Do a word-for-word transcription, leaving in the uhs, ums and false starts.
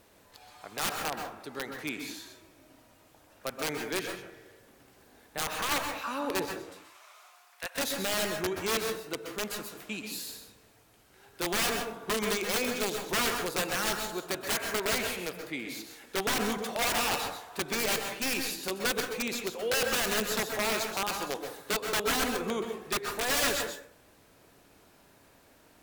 I've not come to bring peace, but bring division. Now, how, how is it that this man who is the Prince of Peace, the one whom the angel's birth was announced with the declaration of peace, the one who taught us to be at peace, to live at peace with all men insofar as possible, the, the one who declares